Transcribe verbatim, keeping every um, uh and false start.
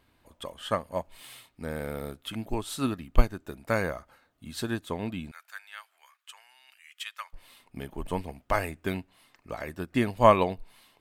早上哦，那经过四个礼拜的等待啊，以色列总理纳坦尼亚胡啊，终于接到美国总统拜登来的电话喽。